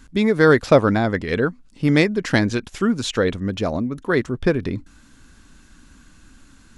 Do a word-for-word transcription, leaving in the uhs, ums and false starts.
Being a very clever navigator, he made the transit through the Strait of Magellan with great rapidity.